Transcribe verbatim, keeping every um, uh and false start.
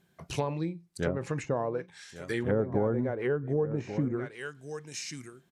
Plumlee yeah. coming from Charlotte. Yeah. They, Eric Gordon. They got Eric Gordon, Eric the shooter. Got Eric Gordon, the shooter.